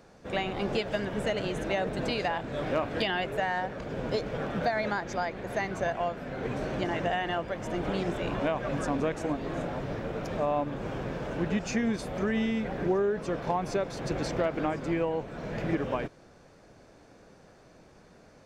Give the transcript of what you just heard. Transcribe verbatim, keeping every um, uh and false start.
And give them the facilities to be able to do that. Yeah. You know, it's uh, it very much like the centre of, you know, the Ernell Brixton community. Yeah, that sounds excellent. Um, would you choose three words or concepts to describe an ideal commuter bike?